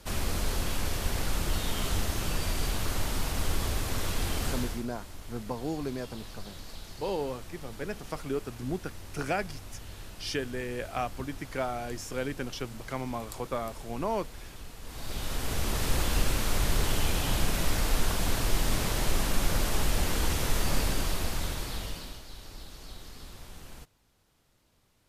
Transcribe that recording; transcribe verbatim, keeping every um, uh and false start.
המדינה, וברור למי אתה מתכוון. בוא, עקיבא, בנט הפך להיות הדמות הטרגית של uh, הפוליטיקה הישראלית, אני חושב, בכמה מערכות האחרונות.